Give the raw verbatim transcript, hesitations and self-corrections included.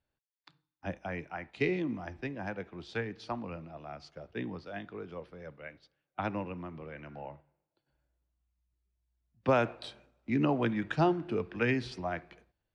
I, I, I came, I think I had a crusade somewhere in Alaska. I think it was Anchorage or Fairbanks. I don't remember anymore. But, you know, when you come to a place like